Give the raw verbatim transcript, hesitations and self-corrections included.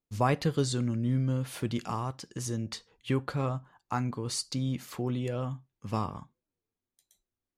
Weitere Synonyme für die Art sind Yucca angustifolia var.